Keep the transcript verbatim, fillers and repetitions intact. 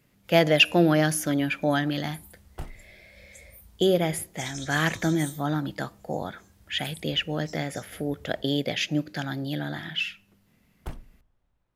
Kedves, komoly, asszonyos Holmi lett. Éreztem, vártam-e valamit akkor? Sejtés volt ez a furcsa, édes, nyugtalan nyilalás?